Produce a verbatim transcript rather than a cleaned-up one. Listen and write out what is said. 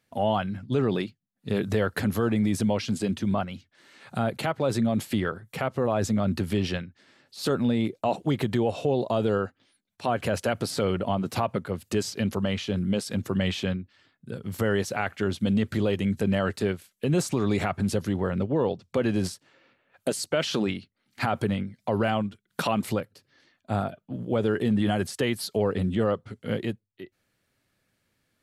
on, literally, they're converting these emotions into money, uh, capitalizing on fear, capitalizing on division. Certainly, uh, we could do a whole other podcast episode on the topic of disinformation, misinformation, the various actors manipulating the narrative. And this literally happens everywhere in the world, but it is especially happening around conflict, uh, whether in the United States or in Europe. Uh, it, it